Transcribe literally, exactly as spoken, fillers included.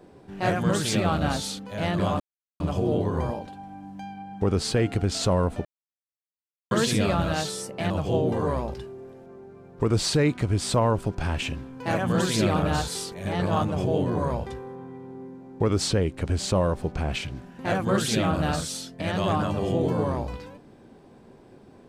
have mercy on us and on the whole world. For the sake of his sorrowful mercy on us and the whole world. For the sake of his sorrowful passion, have mercy on us and on the whole world. For the sake of his sorrowful passion, have mercy on us and on the whole world.